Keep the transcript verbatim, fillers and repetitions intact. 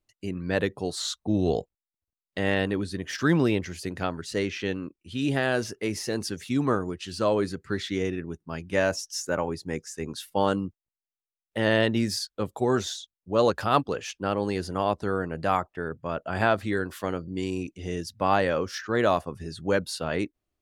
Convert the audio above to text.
in medical school. And it was an extremely interesting conversation. He has a sense of humor, which is always appreciated with my guests. That always makes things fun. And he's, of course, well accomplished, not only as an author and a doctor, but I have here in front of me his bio straight off of his website.